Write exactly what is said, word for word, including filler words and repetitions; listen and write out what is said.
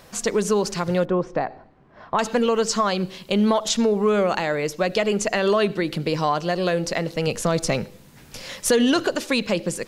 fantastic resource to have on your doorstep. I spend a lot of time in much more rural areas where getting to a library can be hard, let alone to anything exciting. So look at the free papers that